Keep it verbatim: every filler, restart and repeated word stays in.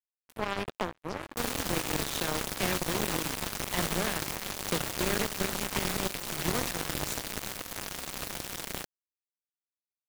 Find a award-winning radio show every week and learn to dare to bring it and make your voice